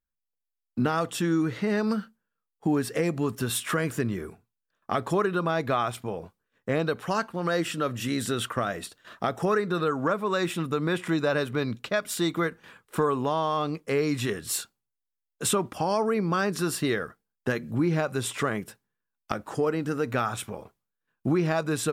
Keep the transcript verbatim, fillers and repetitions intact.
Now to him who is able to strengthen you, according to my gospel, and the proclamation of Jesus Christ, according to the revelation of the mystery that has been kept secret for long ages. So Paul reminds us here that we have the strength according to the gospel. We have this